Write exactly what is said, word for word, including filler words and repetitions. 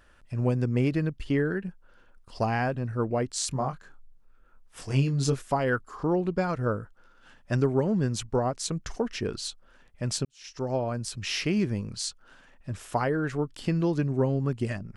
And when the maiden appeared, clad in her white smock, flames of fire curled about her, and the Romans brought some torches and some straw and some shavings, and fires were kindled in Rome again.